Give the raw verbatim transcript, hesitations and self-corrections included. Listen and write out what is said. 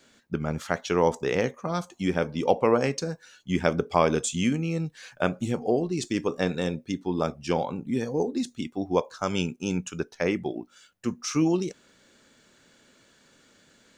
the manufacturer of the aircraft, you have the operator, you have the pilots union, um, you have all these people, and, and people like John, you have all these people who are coming into the table to truly